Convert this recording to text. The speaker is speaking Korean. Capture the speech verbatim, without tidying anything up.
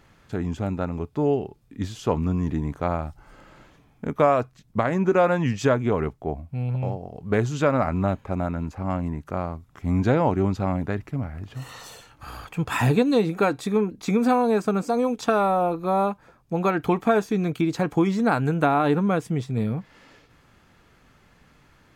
저 인수한다는 것도 있을 수 없는 일이니까. 그러니까 마인드라는 유지하기 어렵고 음. 어, 매수자는 안 나타나는 상황이니까 굉장히 어려운 상황이다 이렇게 말해야죠. 좀 봐야겠네. 그러니까 지금 지금 상황에서는 쌍용차가 뭔가를 돌파할 수 있는 길이 잘 보이지는 않는다 이런 말씀이시네요.